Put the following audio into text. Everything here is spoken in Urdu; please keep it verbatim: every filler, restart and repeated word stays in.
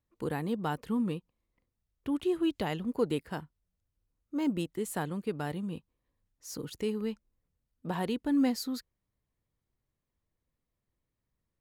پرانے باتھ روم میں ٹوٹی ہوئی ٹائلوں کو دیکھا۔ میں بیتے سالوں کے بارے میں سوچتے ہوئے بھاری پن محسوس